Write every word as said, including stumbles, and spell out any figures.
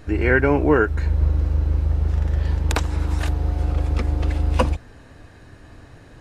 The air don't work.